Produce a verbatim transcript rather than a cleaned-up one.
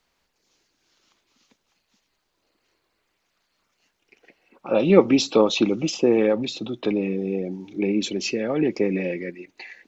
Allora, io ho visto, sì, l'ho viste, ho visto tutte le, le isole, sia Eolie che le Egadi.